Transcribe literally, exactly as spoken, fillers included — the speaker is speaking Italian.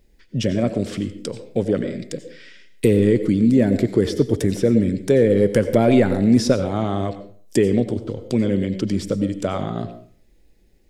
genera conflitto, ovviamente. E quindi anche questo potenzialmente per vari anni sarà, temo purtroppo, un elemento di instabilità